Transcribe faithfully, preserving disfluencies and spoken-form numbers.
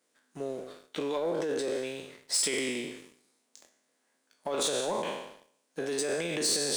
move throughout the journey steadily. Also note that the journey distance